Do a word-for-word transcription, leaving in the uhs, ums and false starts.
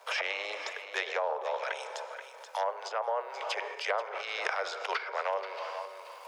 خورشید به یاد آورید آن زمان که جمعی از دشمنان